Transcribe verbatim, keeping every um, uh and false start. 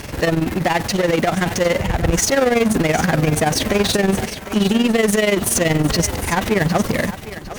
them back to where they don't have to have any steroids and they don't have any exacerbations, E D visits, and just happier and healthier.